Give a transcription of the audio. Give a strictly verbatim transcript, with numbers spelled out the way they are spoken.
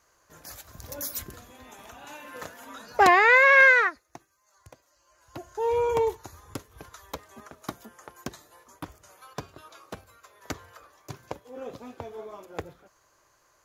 Urus,